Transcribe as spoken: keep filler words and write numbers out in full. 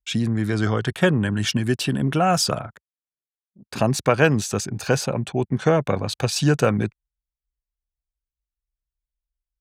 schieden, wie wir sie heute kennen, nämlich Schneewittchen im Glassarg. Transparenz, das Interesse am toten Körper, was passiert damit?